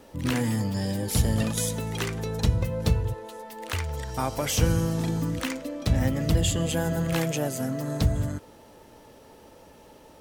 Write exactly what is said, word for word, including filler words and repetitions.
Meneses Apашım, benim düşüncenim ben cezamım.